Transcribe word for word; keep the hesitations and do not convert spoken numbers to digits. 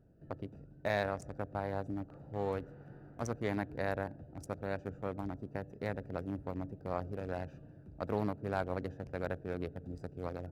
akik erre a szakra pályáznak, hogy azok jönnek erre a szakra elsősorban, akiket érdekel az informatika, a hírezás, a drónok világa, vagy esetleg a repülőgépek műszaki oldala.